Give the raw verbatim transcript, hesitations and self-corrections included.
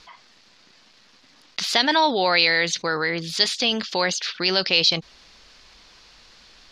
The Seminole warriors were resisting forced relocation.